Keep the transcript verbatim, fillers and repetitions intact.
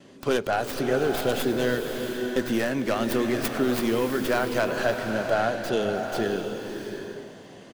put at bats together, especially there at the end. Gonzo gets Cruzy over. Jack had a heck of an at bat to, to